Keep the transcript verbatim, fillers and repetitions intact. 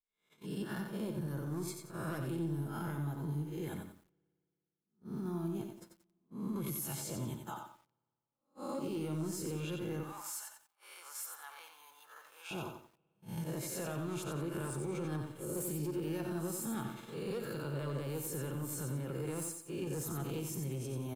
Я вернусь в ванильную ароматную вену. Но нет, будет совсем не то. Ход ее мысли уже прервался, и восстановлению не подлежал. Это все равно, что быть разбуженным посреди приятного сна. Редко когда удается вернуться в мир грез и досмотреть сновидения.